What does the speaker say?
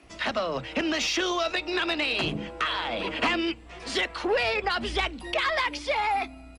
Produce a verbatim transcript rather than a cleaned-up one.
Pebble in the shoe of ignominy. I am the Queen of the Galaxy!